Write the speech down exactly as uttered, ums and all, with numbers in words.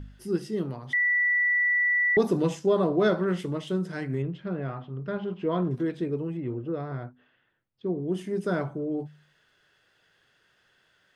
自信嘛。我怎么说呢？我也不是什么身材匀称呀什么，但是只要你对这个东西有热爱，就无需在乎